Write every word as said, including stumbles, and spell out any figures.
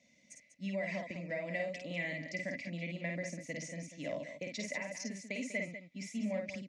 you are helping Roanoke and different community members and citizens heal. It just adds to the space, and you see more people